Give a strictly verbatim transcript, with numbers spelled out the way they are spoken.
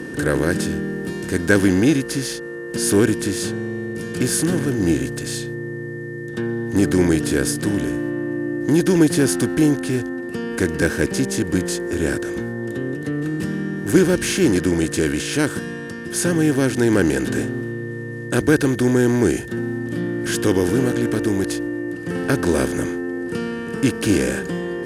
кровати, когда вы миритесь, ссоритесь и снова миритесь. Не думайте о стуле, не думайте о ступеньке, когда хотите быть рядом. Вы вообще не думайте о вещах в самые важные моменты. Об этом думаем мы, чтобы вы могли подумать о главном. IKEA.